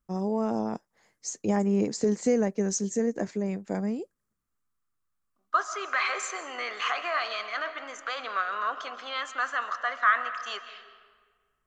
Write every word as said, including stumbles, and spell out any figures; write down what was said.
هو س- يعني سلسلة كده، سلسلة أفلام، فاهماني؟ بصي، بحس ان الحاجة، يعني انا بالنسبة لي م- ممكن في ناس مثلا مختلفة عني كتير.